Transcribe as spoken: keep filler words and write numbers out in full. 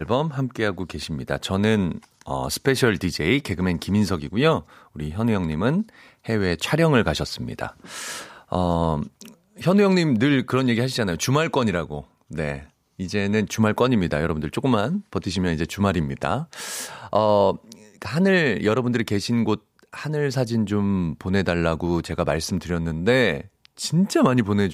앨범 함께하고 계십니다. 저는 어, 스페셜 디제이 개그맨 김인석이고요. 우리 현우 형님은 해외 촬영을 가셨습니다. 어, 현우 형님 늘 그런 얘기 하시잖아요. 주말권이라고. 네, 이제는 주말권입니다. 여러분들 조금만 버티시면 이제 주말입니다. 어, 하늘 여러분들이 계신 곳 하늘 사진 좀 보내달라고 제가 말씀드렸는데 진짜 많이 보내